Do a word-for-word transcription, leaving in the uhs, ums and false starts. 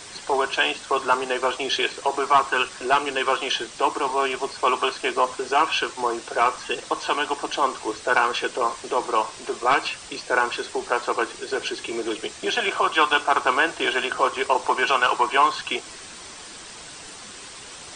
społeczeństwo, dla mnie najważniejszy jest obywatel, dla mnie najważniejsze jest dobro województwa lubelskiego. Zawsze w mojej pracy od samego początku starałem się to dobro dbać i starałem się współpracować ze wszystkimi ludźmi. Jeżeli chodzi o departamenty, jeżeli chodzi o powierzone obowiązki,